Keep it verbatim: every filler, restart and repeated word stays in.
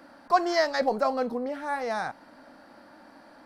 ก็เนี่ยไงผมจะเอาเงินคุณไม่ให้อ่ะ